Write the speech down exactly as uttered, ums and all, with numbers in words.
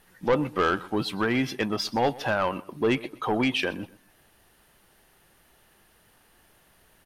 Lundberg was raised in the small town Lake Cowichan.